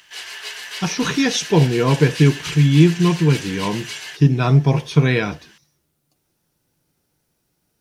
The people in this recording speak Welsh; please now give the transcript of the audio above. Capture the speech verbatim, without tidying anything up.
Allwch chi esbonio beth yw prif nodweddion hunanbortread?